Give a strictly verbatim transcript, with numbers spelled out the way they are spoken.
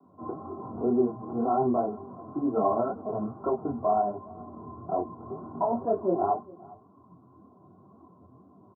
It is designed by Caesar and sculpted by Alpes. Also came out.